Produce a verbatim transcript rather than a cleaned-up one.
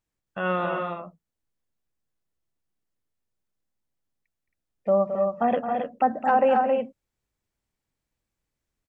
हाँ। तो और और पत, और ये